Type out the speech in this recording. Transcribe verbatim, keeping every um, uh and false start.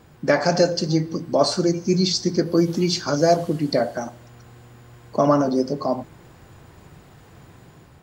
দেখা যাচ্ছে যে বছরে তিরিশ থেকে পঁয়ত্রিশ হাজার কোটি টাকা কমানো যেত কম